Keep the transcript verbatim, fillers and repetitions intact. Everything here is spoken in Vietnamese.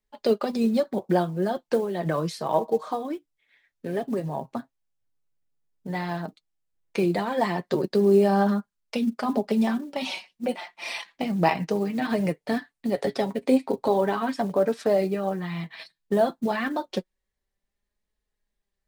Tôi có duy nhất một lần lớp tôi là đội sổ của khối, từ lớp mười một á. Là kỳ đó là tụi tui, ơ, cái có một cái nhóm mấy mấy mấy thằng bạn tui nó hơi nghịch á, nó nghịch ở trong cái tiết của cô đó, xong cô đó phê vô là lớp quá mất trật